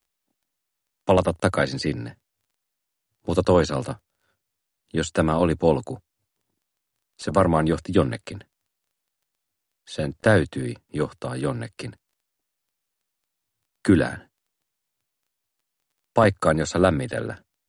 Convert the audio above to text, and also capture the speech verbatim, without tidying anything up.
palata takaisin sinne. Mutta toisaalta, jos tämä oli polku, se varmaan johti jonnekin. Sen täytyi johtaa jonnekin. Kylään. Paikkaan, jossa lämmitellä